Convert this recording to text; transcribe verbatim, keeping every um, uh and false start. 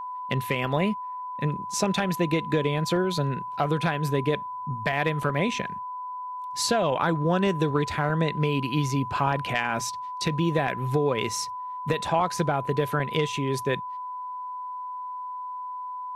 and family. And sometimes they get good answers and other times they get bad information. So I wanted the Retirement Made Easy podcast to be that voice that talks about the different issues that